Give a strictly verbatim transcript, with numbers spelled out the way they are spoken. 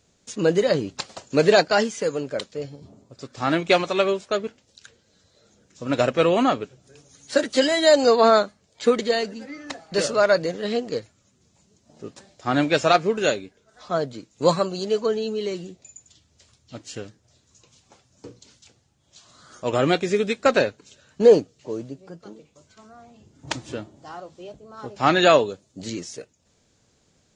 मदिरा ही मदिरा का ही सेवन करते हैं। तो थाने में क्या मतलब है उसका? फिर अपने घर पे रहो ना। फिर सर चले जाएंगे, वहाँ छूट जाएगी, दस बारह दिन रहेंगे तो थाने में क्या शराब छूट जाएगी? हाँ जी, वहाँ पीने को नहीं मिलेगी। अच्छा, और घर में किसी को दिक्कत है? नहीं, कोई दिक्कत नहीं। अच्छा, तो थाने जाओगे? जी सर।